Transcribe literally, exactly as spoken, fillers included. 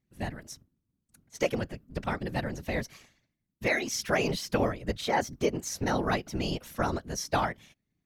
veterans. Sticking with the Department of Veterans Affairs, very strange story. The chest didn't smell right to me from the start.